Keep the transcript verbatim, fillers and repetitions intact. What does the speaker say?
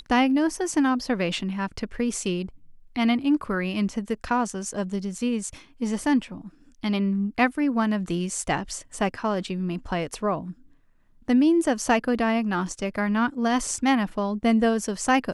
Diagnosis and observation have to precede, and an inquiry into the causes of the disease is essential, and in every one of these steps, psychology may play its role. The means of psychodiagnostic are not less manifold than those of psycho